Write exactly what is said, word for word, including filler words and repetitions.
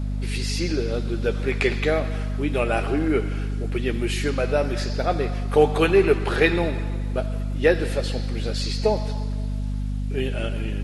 difficile hein, d'appeler quelqu'un, oui, dans la rue, on peut dire monsieur, madame, et cetera. Mais quand on connaît le prénom, bah, il y a de façon plus insistante une, une,